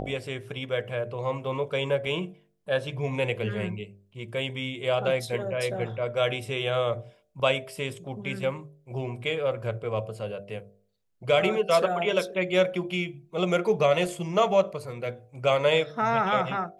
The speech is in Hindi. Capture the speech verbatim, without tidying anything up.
भी ऐसे फ्री बैठा है, तो हम दोनों कहीं ना कहीं ऐसे ही घूमने निकल हम्म। जाएंगे कि कहीं भी आधा एक अच्छा घंटा एक अच्छा। घंटा गाड़ी से या बाइक से स्कूटी से हम्म। हम घूम के और घर पे वापस आ जाते हैं। गाड़ी में ज्यादा अच्छा बढ़िया लगता अच्छा। है कि यार, क्योंकि मतलब मेरे को गाने सुनना बहुत पसंद है, गाने हाँ हाँ बजाने। हाँ।